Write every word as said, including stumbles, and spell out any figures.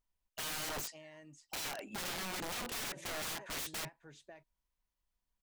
And, uh, you know, we would look at it from that perspective.